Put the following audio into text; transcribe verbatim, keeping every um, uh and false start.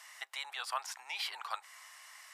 mit denen wir sonst nicht in Kontakt